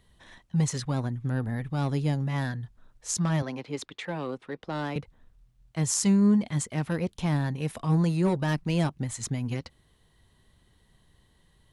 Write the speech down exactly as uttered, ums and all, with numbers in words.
Missus Welland murmured, while the young man, smiling at his betrothed, replied, "As soon as ever it can, if only you'll back me up, Missus Mingott."